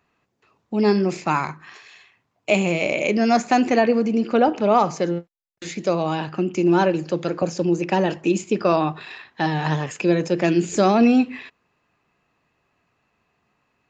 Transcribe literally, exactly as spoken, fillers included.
un anno fa. E nonostante l'arrivo di Nicolò però sei riuscito a continuare il tuo percorso musicale artistico, ehm, a scrivere le tue canzoni.